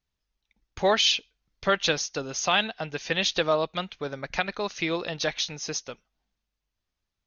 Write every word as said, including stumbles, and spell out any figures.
Porsche purchased the design and the finished development with a mechanical fuel injection system.